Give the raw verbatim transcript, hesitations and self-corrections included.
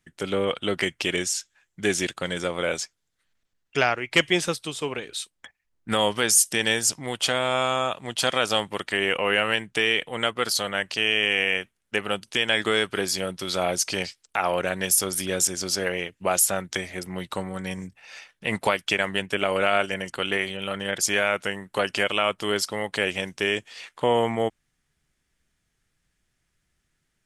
Esto es lo, lo que quieres decir con esa frase. Claro, ¿y qué piensas tú sobre eso? No, pues tienes mucha, mucha razón, porque obviamente una persona que de pronto tiene algo de depresión, tú sabes que ahora en estos días eso se ve bastante, es muy común en, en cualquier ambiente laboral, en el colegio, en la universidad, en cualquier lado, tú ves como que hay gente como